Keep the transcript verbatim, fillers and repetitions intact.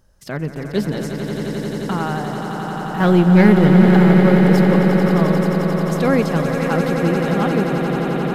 started their business. Uh, Ali Meriden uh, wrote this book called Storyteller, How to Be an Audiobook.